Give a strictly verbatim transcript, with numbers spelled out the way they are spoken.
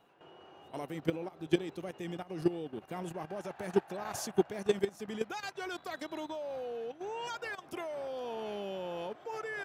Ela vem pelo lado direito, vai terminar o jogo. Carlos Barbosa perde o clássico, perde a invencibilidade. Olha o toque pro gol. Lá dentro. Murilo.